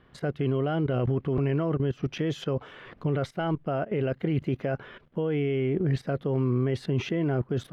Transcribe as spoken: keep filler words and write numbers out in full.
stato in Olanda, ha avuto un enorme successo con la stampa e la critica, poi è stato messo in scena questo